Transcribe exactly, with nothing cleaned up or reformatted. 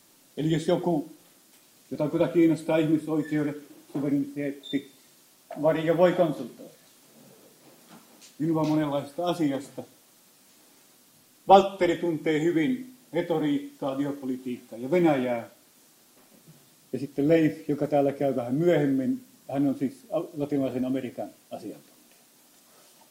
Eli jos joku, jotakuta kiinnostaa ihmisoikeudet, suvereniteetti, Maria voi konsultoida minua monenlaista asiasta. Valtteri tuntee hyvin retoriikkaa, geopolitiikkaa ja Venäjää. Ja sitten Leif, joka täällä käy vähän myöhemmin, hän on siis latinalaisen Amerikan asiantuntija.